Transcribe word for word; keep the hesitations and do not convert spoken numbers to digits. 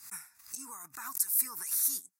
You are about to feel the heat.